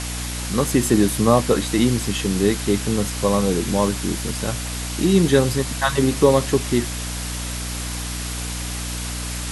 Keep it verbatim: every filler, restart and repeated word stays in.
Nasıl hissediyorsun? Ne yapıyor? İşte iyi misin şimdi? Keyfin nasıl falan öyle muhabbet ediyorsun mesela. İyiyim canım. Senin seninle birlikte olmak çok keyifli.